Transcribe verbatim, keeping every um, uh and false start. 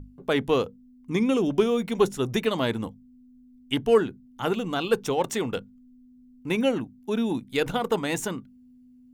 Pipe നിങ്ങൾ ഉപയോഗിക്കുമ്പോൾ ശ്രദ്ധിക്കണമായിരുന്നു. ഇപ്പോൾ അതിൽ നല്ല ചോർച്ചയുണ്ട്. നിങ്ങൾ ഒരു യഥാർത്ഥ മേസൺ